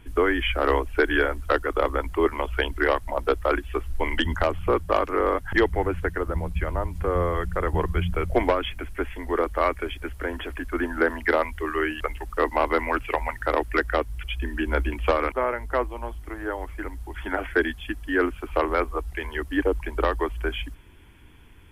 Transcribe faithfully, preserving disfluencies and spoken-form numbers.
doi și are o serie întreagă de aventuri. Nu o să intru eu acum în detalii să spun din casă, dar e o poveste, cred, emoționantă, care vorbește cumva și despre singurătate și despre incertitudinile migrantului, pentru că avem mulți români care au plecat, știm bine, din țară. Dar în cazul nostru e un film cu final fericit, el se salvează prin iubire, prin dragoste și